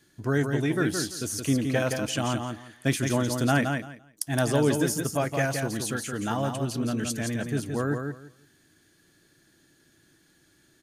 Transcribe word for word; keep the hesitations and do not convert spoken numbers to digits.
Brave, Brave believers. believers, this is Kingdom Cast. I'm Sean. Sean. Thanks for Thanks joining us tonight. tonight. And as, and always, as always, this is the podcast, podcast where we search for knowledge, wisdom, and understanding of His Word.